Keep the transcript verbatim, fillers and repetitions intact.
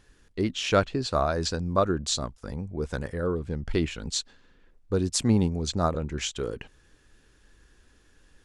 H shut his eyes and muttered something with an air of impatience, but its meaning was not understood.